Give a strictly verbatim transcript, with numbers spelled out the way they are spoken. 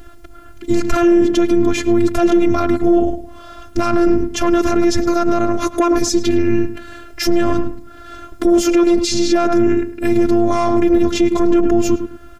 일탈적인 것이고 일탈적인 말이고 나는 전혀 다르게 생각한다라는 확고한 메시지를 주면 보수적인 지지자들에게도 아 우리는 역시 건전 보수